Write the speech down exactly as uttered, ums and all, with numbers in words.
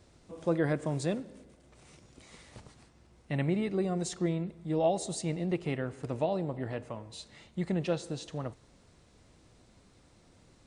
Plug your headphones in, and immediately on the screen you'll also see an indicator for the volume of your headphones. You can adjust this to one of